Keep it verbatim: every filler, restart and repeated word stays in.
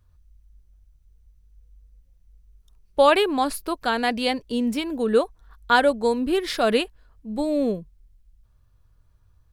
পরে মস্ত কানাডিয়ান ইঞ্জিনগুলো আরও গম্ভীর স্বরে বুঁ।